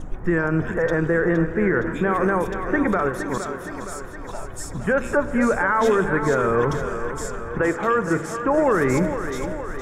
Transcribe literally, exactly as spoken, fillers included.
And, and they're in fear. Now, now, think about it. Just a few hours ago, they've heard the story